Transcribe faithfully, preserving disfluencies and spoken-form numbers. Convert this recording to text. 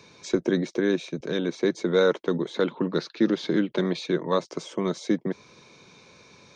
registreerisid eile seitse veoautot, sealhulgas kiiruse ületamise vastas suunas sõitmise